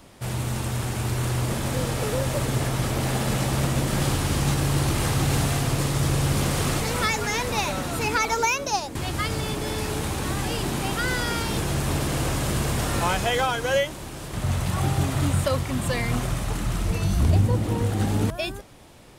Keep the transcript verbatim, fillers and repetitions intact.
Hang on, ready? He's so concerned. It's okay. It's